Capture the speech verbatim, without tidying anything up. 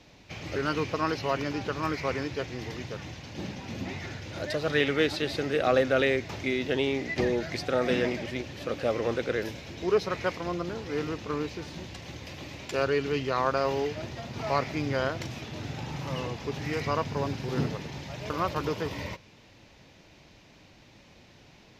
इन्हां 'च उतरन वाली सवारियां दी चढ़न वाली सवारियां दी चैकिंग होगी करनी। अच्छा सर, रेलवे स्टेशन के आले दुआले की जानी जो किस तरह के जानी तुसीं सुरक्षा प्रबंध करे ने? पूरे सुरक्षा प्रबंध ने रेलवे प्रवेश चाहे रेलवे यार्ड है वो पार्किंग है कुछ भी है सारा प्रबंध पूरे ने करना। साढ़े उत्ते